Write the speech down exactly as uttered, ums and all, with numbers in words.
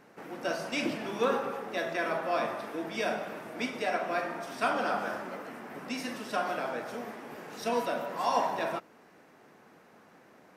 Und das nicht nur der Therapeut, wo wir mit Therapeuten zusammenarbeiten und diese Zusammenarbeit suchen, sondern auch der